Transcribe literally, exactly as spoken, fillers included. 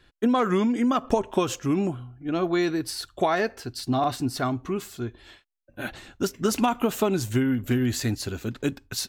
in my room, in my podcast room, you know, where it's quiet, it's nice and soundproof. Uh, this this microphone is very, very sensitive. It, it